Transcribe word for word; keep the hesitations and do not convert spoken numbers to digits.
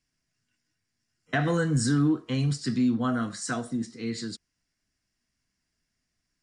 Avilon Zoo aims to be one of Southeast Asia's